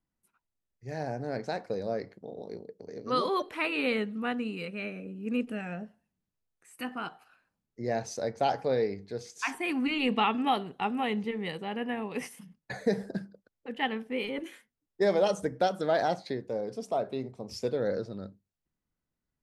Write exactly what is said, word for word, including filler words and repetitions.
Yeah, no, exactly. Like, well, it- it- We're not. all paying money, okay? You need to step up. Yes, exactly. I Just say we, but I'm not I'm not in gym yet, so I don't know. I'm trying to fit in. yeah, but that's the that's the right attitude though. It's just like being considerate, isn't it?